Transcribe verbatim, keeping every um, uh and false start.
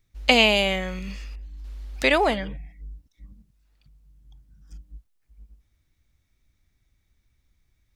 Em, pero bueno,